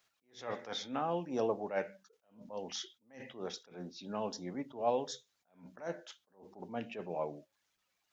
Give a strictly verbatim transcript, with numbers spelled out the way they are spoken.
És artesanal i elaborat amb els mètodes tradicionals i habituals emprats per al formatge blau.